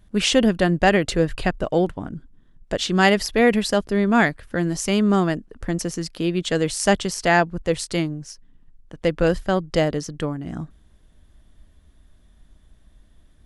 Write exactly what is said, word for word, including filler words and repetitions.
We should have done better to have kept the old one. But she might have spared herself the remark, for in the same moment the princesses gave each other such a stab with their stings that they both fell dead as a doornail.